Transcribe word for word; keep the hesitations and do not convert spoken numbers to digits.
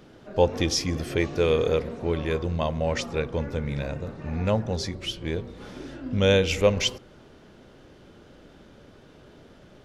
Pode ter sido feita a recolha de uma amostra contaminada, não consigo perceber, mas vamos